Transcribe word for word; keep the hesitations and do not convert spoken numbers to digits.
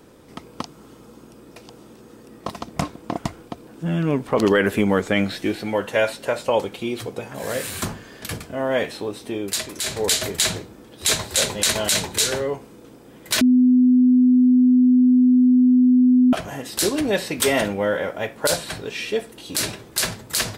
And we'll probably write a few more things, do some more tests, test all the keys, what the hell, right? Alright, so let's do two, four, eight, six, seven, eight, nine, zero. It's doing this again where I press the shift key